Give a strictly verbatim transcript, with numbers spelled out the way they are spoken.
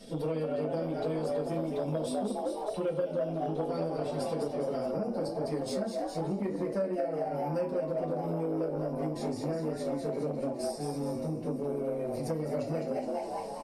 zdrowiowymi dojazdowymi do mostu, które będą budowane właśnie z tego programu. To jest po pierwsze. Po drugie, kryteria najprawdopodobniej nie ulegną większej zmianie, czyli to zrobić z punktu widzenia ważnego